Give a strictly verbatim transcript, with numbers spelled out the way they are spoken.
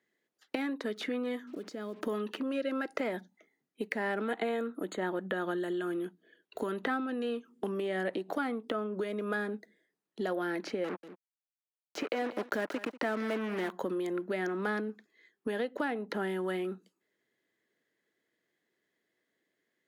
Ento cwinye ocako pong ki miti matek i kare ma en ocako doko lalonyo kun tamo ni omyero ikwany tong gweni man lawang acel ci en okati ki tam me neko min gweno man wek ikwany tonge weng.